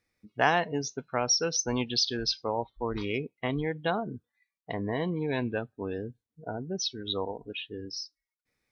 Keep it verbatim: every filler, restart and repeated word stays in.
that is the process. Then you just do this for all forty-eight and you're done. And then you end up with uh, this result, which is